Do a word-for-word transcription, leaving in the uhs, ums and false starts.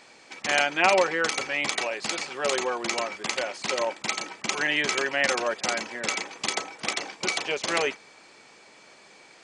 And now we're here at the main place. This is really where we wanted to test, so we're going to use the remainder of our time here. This is just really